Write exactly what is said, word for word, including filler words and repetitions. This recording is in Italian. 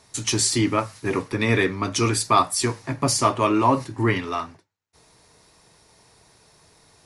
Successiva, per ottenere maggiore spazio, è passato all'Odd Grenland.